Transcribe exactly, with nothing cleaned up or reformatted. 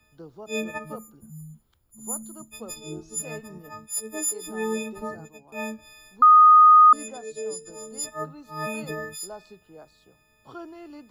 de votre peuple. Votre peuple saigne et est dans le désarroi. Vous avez l'obligation de décrisper la situation. Prenez les